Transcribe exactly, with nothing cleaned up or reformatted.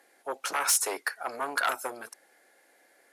or plastic, among other materials.